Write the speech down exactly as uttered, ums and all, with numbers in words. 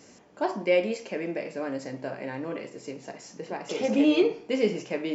cause daddy's cabin bag is the one in the center and I know that it's the same size that's why I say it's cabin this is his cabin